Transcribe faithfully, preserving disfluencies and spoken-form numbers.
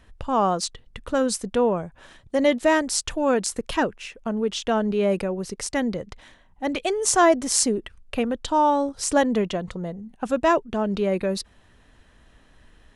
paused to close the door, then advanced towards the couch on which Don Diego was extended, and inside the suit came a tall, slender gentleman of about Don Diego's